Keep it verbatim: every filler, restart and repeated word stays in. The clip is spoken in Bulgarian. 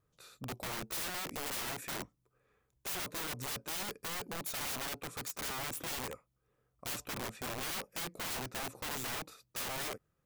документално и филм. Темата на двете е оцеляването в екстремни условия. Автор на филма е колегата в Хоризонт Таня